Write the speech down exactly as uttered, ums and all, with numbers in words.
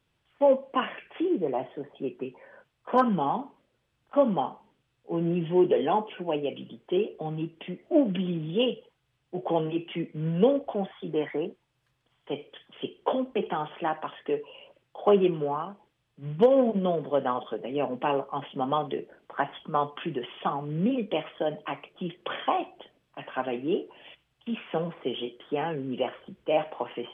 font partie de la société. Comment, comment, au niveau de l'employabilité, on ait pu oublier ou qu'on ait pu non considérer cette, ces compétences-là, parce que, croyez-moi, bon nombre d'entre eux, d'ailleurs on parle en ce moment de pratiquement plus de cent mille personnes actives prêtes à travailler, qui sont cégepiens, universitaires, professionnels,